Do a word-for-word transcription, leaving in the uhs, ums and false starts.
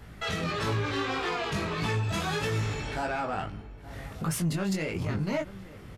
Karavan. Gospođo Đorđe, ja ne